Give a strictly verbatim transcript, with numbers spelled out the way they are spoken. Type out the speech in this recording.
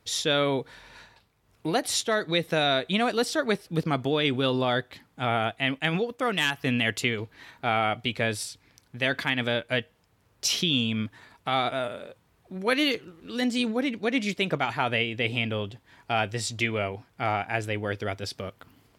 So let's start with, uh, you know what, let's start with, with my boy Will Lark, uh, and, and we'll throw Nath in there too, uh, because they're kind of a, a team. Uh, what did, Lindsay, what did what did you think about how they, they handled uh, this duo uh, as they were throughout this book?